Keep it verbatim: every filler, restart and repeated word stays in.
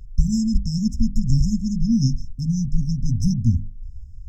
তারা আমার কাগজপত্র যাচাই করে বলল আমি এই প্রকল্পের যোগ্য।